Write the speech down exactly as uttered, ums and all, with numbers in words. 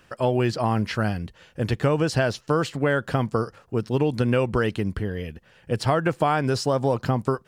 always on trend, and Tecovas has first wear comfort with little to no break-in period. It's hard to find this level of comfort